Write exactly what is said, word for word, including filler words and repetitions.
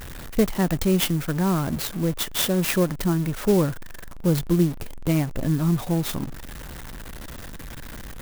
fit habitation for gods, which so short a time before was bleak, damp, and unwholesome.